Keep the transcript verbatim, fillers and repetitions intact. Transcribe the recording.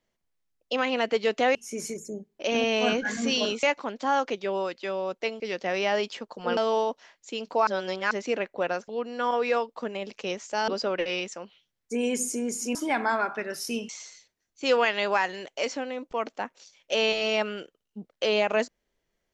Imagínate, yo te había, Sí, sí, sí. No eh, importa, no sí, importa. se ha contado que yo, yo tengo, que yo te había dicho como he estado cinco años, no, no sé si recuerdas un novio con el que he estado sobre eso. Sí, sí, sí. No se llamaba, pero sí. Sí, bueno, igual, eso no importa. Em, eh,